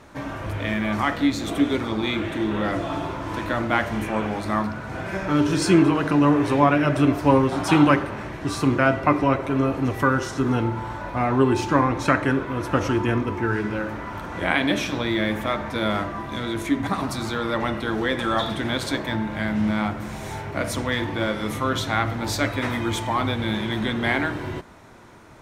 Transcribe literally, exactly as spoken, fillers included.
And uh, Hockey East is too good of a league to uh, to come back from four goals down. Uh, it just seems like a, there was a lot of ebbs and flows. It seemed like just some bad puck luck in the in the first, and then uh, really strong second, especially at the end of the period there. Yeah, initially I thought uh, there was a few bounces there that went their way. They were opportunistic, and and uh, that's the way the, the first half. In the second, we responded in, in a good manner.